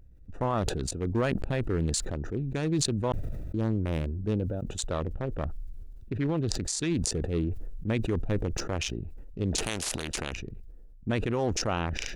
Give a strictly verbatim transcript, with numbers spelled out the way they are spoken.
proprietors of a great paper in this country, gave his advice to a young man then about to start a paper. "If you want to succeed," said he, "make your paper trashy, intensely trashy. Make it all trash,